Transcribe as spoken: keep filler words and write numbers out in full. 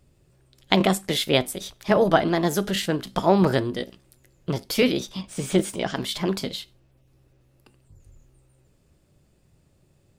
Ein Gast beschwert sich. Herr Ober, in meiner Suppe schwimmt Baumrinde. Natürlich, Sie sitzen ja auch am Stammtisch.